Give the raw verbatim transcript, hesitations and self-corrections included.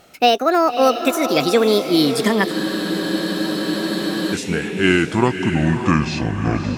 えー、ここの手続きが非常に時間がかかるですね。えー、トラックの運転手さんなど